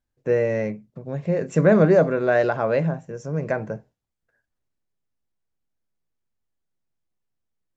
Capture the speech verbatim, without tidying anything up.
De, ¿cómo es que? Siempre me olvida, pero la de las abejas, eso me encanta.